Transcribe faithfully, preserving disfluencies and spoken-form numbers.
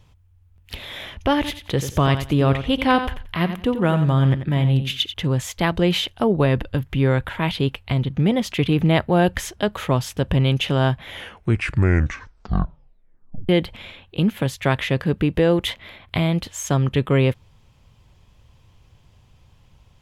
But despite the odd hiccup, Abdur Rahman managed to establish a web of bureaucratic and administrative networks across the peninsula, which meant that infrastructure could be built and some degree of